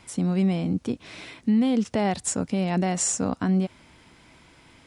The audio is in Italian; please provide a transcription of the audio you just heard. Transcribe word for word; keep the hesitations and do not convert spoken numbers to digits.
movimenti. Nel terzo, che adesso andiamo